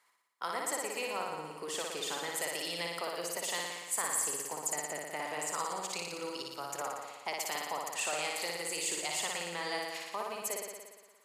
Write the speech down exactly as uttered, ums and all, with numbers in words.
A Nemzeti Filharmonikusok és a Nemzeti Énekkar összesen százhét koncertet tervez a most induló évadra. hetvenhat saját rendezésű esemény mellett harmincegy